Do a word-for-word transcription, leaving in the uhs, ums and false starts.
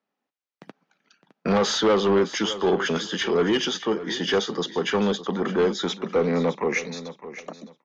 Нас связывает чувство общности человечества, и сейчас эта сплоченность подвергается испытанию на прочность.